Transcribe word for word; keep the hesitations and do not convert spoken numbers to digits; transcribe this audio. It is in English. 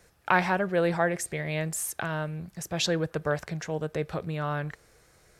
I had a really hard experience, um, especially with the birth control that they put me on.